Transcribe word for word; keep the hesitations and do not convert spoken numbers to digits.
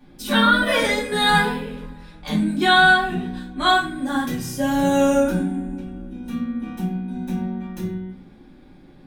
Stronger than I, and you're more than I deserve.